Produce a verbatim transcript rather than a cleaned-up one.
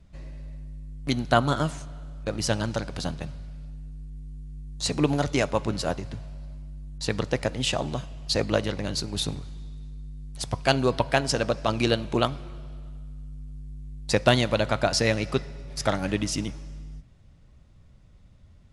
minta maaf, gak bisa ngantar ke pesantren. Saya belum mengerti apapun saat itu. Saya bertekad insya Allah saya belajar dengan sungguh-sungguh. Sepekan dua pekan saya dapat panggilan pulang. Saya tanya pada kakak saya yang ikut, sekarang ada di sini.